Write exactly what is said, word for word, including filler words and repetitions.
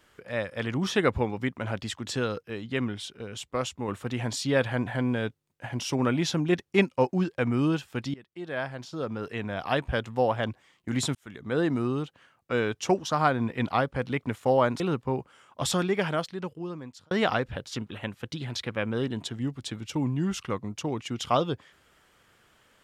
er, er lidt usikker på, hvorvidt man har diskuteret øh, Hjemmels øh, spørgsmål, fordi han siger, at han, han, øh, han zoner ligesom lidt ind og ud af mødet, fordi at et er, at han sidder med en uh, iPad, hvor han jo ligesom følger med i mødet. Øh, to, så har han en, en iPad liggende foran billedet på, og så ligger han også lidt og ruder med en tredje iPad simpelthen, fordi han skal være med i et interview på T V to News klokken toogtyve tredive.